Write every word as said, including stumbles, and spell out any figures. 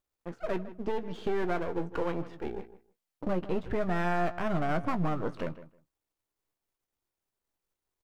I did hear that it was going to be. Like H B O Max, I don't know, it's on one of those streams.